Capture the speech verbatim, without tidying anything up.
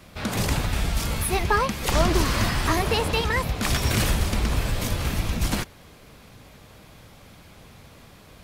先輩、温度は安定しています。